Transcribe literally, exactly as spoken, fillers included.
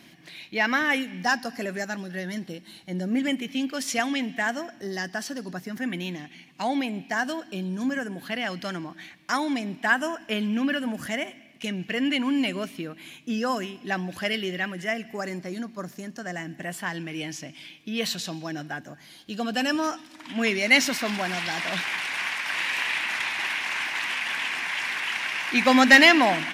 Y además hay datos que les voy a dar muy brevemente. En dos mil veinticinco se ha aumentado la tasa de ocupación femenina, ha aumentado el número de mujeres autónomas, ha aumentado el número de mujeres que emprenden un negocio y hoy las mujeres lideramos ya el cuarenta y uno por ciento de las empresas almerienses. Y esos son buenos datos. Y como tenemos… Muy bien, esos son buenos datos. Y como tenemos…